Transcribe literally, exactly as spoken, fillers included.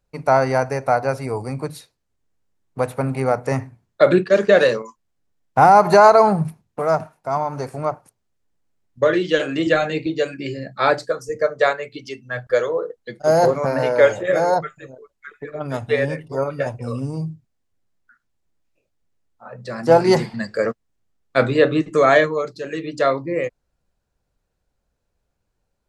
ता, यादें ताजा सी हो गई कुछ, बचपन की बातें। अभी कर क्या रहे हो? हाँ, अब जा रहा हूँ, थोड़ा काम वाम देखूंगा। बड़ी जल्दी जाने की जल्दी है आज, कम से कम जाने की जिद न करो। एक तो फोन एह, वोन नहीं करते और ऊपर से एह, फोन करते हो क्यों तो नहीं, बेरहम क्यों हो जाते हो। नहीं। आज जाने की चलिए। जिद न करो। अभी अभी तो आए हो और चले भी जाओगे।